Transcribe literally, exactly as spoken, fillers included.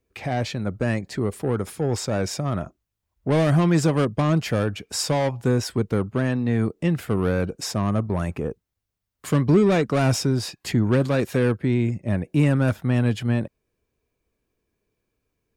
cash in the bank to afford a full-size sauna. Well, our homies over at BondCharge solved this with their brand new infrared sauna blanket. From blue light glasses to red light therapy and E M F management,